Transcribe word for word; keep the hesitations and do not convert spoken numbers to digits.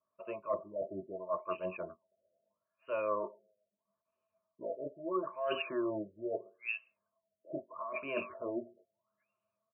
I think R P I P is doing our prevention. So yeah, it's really hard to just copy and paste